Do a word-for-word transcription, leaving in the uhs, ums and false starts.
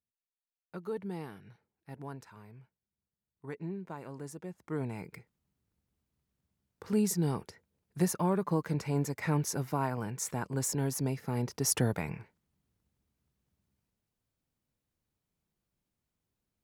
A Good Man, at One Time, written by Elizabeth Bruenig. Please note, this article contains accounts of violence that listeners may find disturbing.